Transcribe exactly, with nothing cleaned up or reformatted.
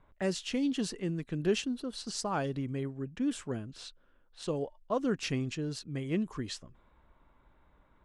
As changes in the conditions of society may reduce rents, so other changes may increase them.